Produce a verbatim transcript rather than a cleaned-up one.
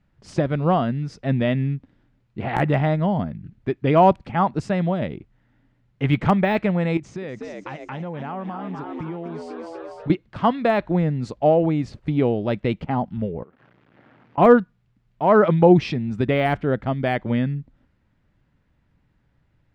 seven runs and then you had to hang on. They all count the same way. If you come back and win eight six, I, I know in our minds it feels... We, comeback wins always feel like they count more. Our our emotions the day after a comeback win,